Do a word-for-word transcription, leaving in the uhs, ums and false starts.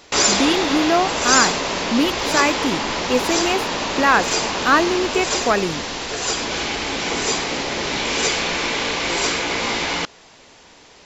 ᱫᱤᱱ ᱦᱤᱞᱳᱜ ᱟᱨ ᱢᱤᱛ ᱥᱟᱭ T S M S plus unlimited calling.